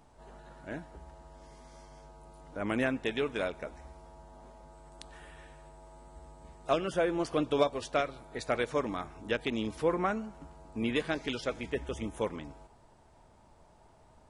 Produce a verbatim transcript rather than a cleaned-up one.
¿eh? La manera anterior del alcalde. Aún no sabemos cuánto va a costar esta reforma, ya que ni informan ni dejan que los arquitectos informen.